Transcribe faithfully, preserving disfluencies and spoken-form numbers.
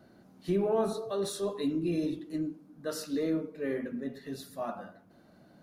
He was also engaged in the slave trade with his father.